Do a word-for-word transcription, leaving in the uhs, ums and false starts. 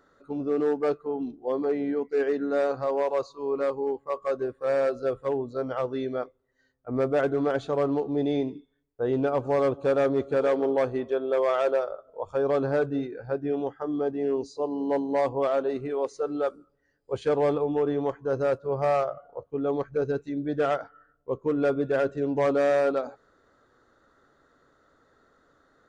ذنوبكم ومن يطع الله ورسوله فقد فاز فوزا عظيما. أما بعد، معشر المؤمنين، فإن أفضل الكلام كلام الله جل وعلا، وخير الهدي هدي محمد صلى الله عليه وسلم، وشر الأمور محدثاتها، وكل محدثة بدعة، وكل بدعة ضلالة.